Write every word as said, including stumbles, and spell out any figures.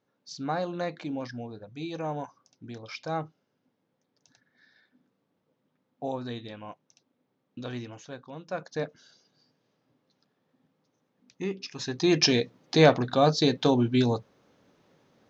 smile neki, možemo ovdje da biramo, bilo šta. Ovdje idemo da vidimo sve kontakte. I što se tiče te aplikacije, to bi bilo